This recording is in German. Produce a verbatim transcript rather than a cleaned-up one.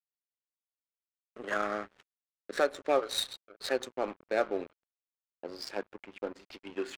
Ja, ist halt super ist ist halt super Werbung. Also, es ist halt wirklich man sieht die Videos